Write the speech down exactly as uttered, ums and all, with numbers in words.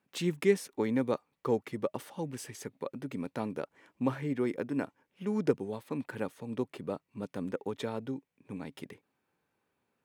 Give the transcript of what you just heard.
Chief guest ꯑꯣꯏꯅꯕ ꯀꯧꯈꯤꯕ ꯑꯐꯥꯎꯕ ꯁꯩꯁꯛꯄ ꯑꯗꯨꯒꯤ ꯃꯇꯥꯡꯗ ꯃꯍꯩꯔꯣꯏ ꯑꯗꯨꯅ ꯂꯨꯗꯕ ꯋꯥꯐꯝ ꯈꯔ ꯐꯣꯡꯗꯣꯛꯈꯤꯕ ꯃꯇꯝꯗ ꯑꯣꯖꯥ ꯑꯗꯨ ꯅꯨꯡꯉꯥꯏꯈꯤꯗꯦ꯫